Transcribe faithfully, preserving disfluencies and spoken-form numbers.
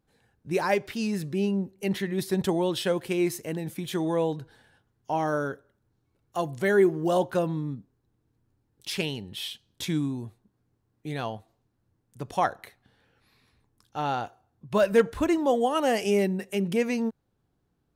The I Ps being introduced into World Showcase and in Future World are a very welcome change to, you know, the park. Uh, but they're putting Moana in and giving